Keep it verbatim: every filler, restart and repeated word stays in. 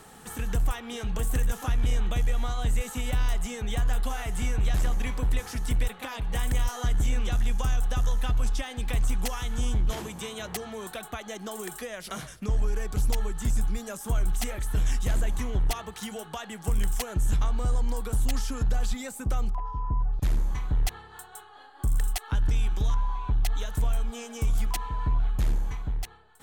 Быстрый дофамин, быстрый дофамин. Бэйби, мало здесь и я один, я такой один. Я взял дрип и флекшу теперь как Даня Аладдин. Я вливаю в дабл кап из чайника тигуанин. Новый день, я думаю, как поднять новый кэш. а, Новый рэпер снова дисит меня своим текстом. Я закинул бабок его бабе в OnlyFans. А мэла много слушаю, даже если там. А ты бла, я твое мнение еб...